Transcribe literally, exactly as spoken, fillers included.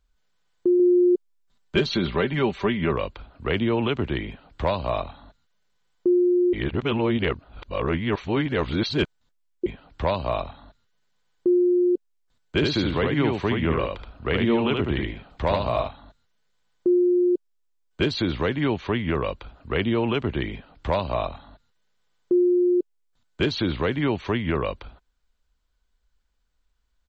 This is Radio Free Europe, Radio Liberty, Praha. Praha. This is Radio Free Europe, Radio Liberty, Praha. This is Radio Free Europe, Radio Liberty, Praha. This is Radio Free Europe.